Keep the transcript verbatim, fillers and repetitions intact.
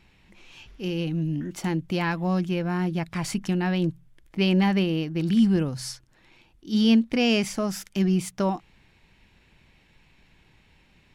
Eh, Santiago lleva ya casi que una veintena de, de libros y entre esos he visto